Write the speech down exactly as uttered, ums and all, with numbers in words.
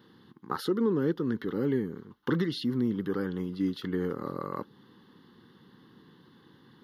Особенно на это напирали прогрессивные либеральные деятели.